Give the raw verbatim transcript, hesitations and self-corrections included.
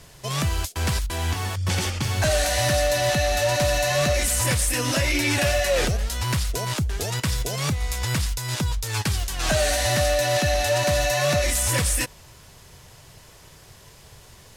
Hey, sexy lady.